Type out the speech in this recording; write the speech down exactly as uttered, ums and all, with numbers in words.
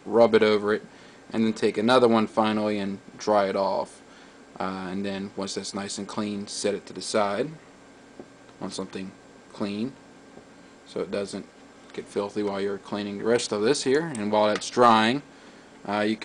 rub it over it, and then take another one finally and dry it off. Uh, and then once that's nice and clean, set it to the side on something clean so it doesn't get filthy while you're cleaning the rest of this here. And while that's drying, uh, you